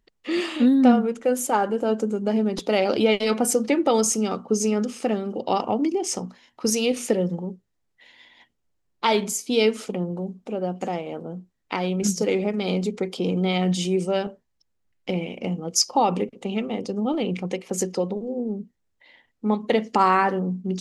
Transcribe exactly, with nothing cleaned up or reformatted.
Tava Hum. muito cansada, tava tentando dar remédio pra ela. E aí eu passei um tempão assim, ó, cozinhando frango. Ó, a humilhação. Cozinhei frango. Aí desfiei o frango pra dar pra ela. Aí misturei o remédio, porque, né, a diva, é, ela descobre que tem remédio no rolê. Então tem que fazer todo um, um preparo